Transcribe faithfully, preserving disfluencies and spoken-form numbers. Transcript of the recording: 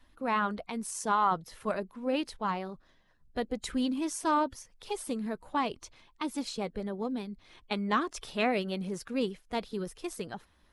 ground, and sobbed for a great while, but between his sobs kissing her quite as if she had been a woman, and not caring in his grief that he was kissing a